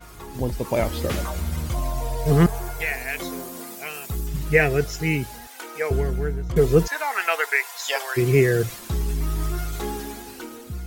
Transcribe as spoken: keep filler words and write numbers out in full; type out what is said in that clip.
once the playoffs start. Mm-hmm. Yeah, absolutely. Um, yeah, let's see. Yo, where where this goes. Let's hit on another big story yep. here.